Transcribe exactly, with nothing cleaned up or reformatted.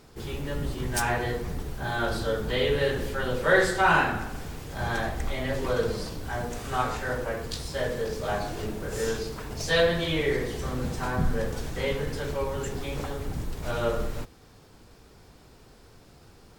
Kingdoms united. Uh, so David, for the first time, uh, and it was, I'm not sure if I said this last week, but it was seven years from the time that David took over the kingdom of